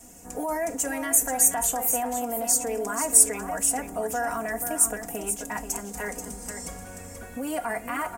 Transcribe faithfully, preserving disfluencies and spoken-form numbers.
Or join us for a special Family Ministry live stream worship over on our Facebook page at ten thirty. We are at